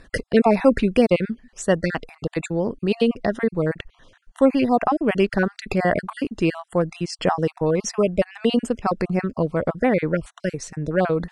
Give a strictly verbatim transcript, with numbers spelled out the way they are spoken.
and I hope you get him," said that individual, meaning every word, for he had already come to care a great deal for these jolly boys who had been the means of helping him over a very rough place in the road.